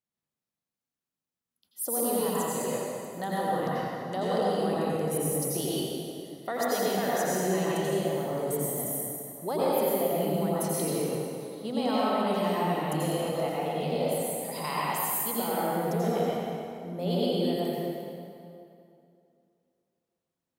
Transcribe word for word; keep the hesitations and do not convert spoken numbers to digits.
So what do you have to do? Number one, know what you want your business to be. First thing first, you have an idea of a business. What is it that you want to do? You may already have an idea of what that thing is. Perhaps you've already been doing it. Maybe you have